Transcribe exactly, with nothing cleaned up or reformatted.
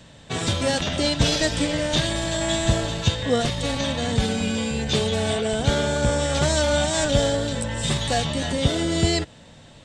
やってみなきゃわからないのならかけて